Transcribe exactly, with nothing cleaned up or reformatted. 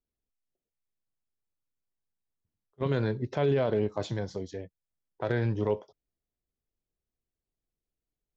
그러면은 이탈리아를 가시면서 이제 다른 유럽